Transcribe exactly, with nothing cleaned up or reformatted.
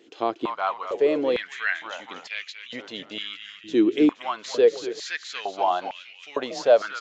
talking about with family and friends. You can text U T D to eight one six, six oh one, four seven